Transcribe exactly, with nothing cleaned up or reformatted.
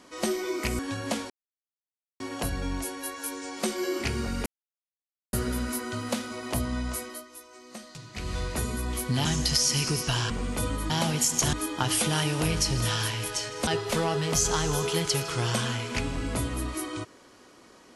Learn to say goodbye. Now it's time I fly away tonight. I promise I won't let you cry.